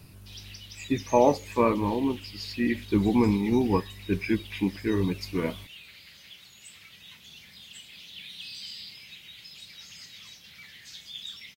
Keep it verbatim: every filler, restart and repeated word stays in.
She paused for a moment to see if the woman knew what the Egyptian pyramids were.